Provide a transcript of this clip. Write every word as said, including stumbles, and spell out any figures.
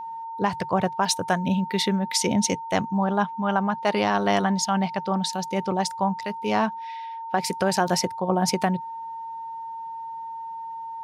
lähtökohdat vastata niihin kysymyksiin sitten muilla, muilla materiaaleilla, niin se on ehkä tuonut sellaista tietynlaista konkretiaa, vaikka toisaalta sitten kun ollaan sitä nyt